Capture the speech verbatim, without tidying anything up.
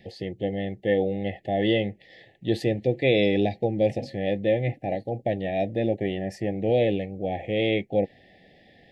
o simplemente un está bien. Yo siento que las conversaciones deben estar acompañadas de lo que viene siendo el lenguaje corporal.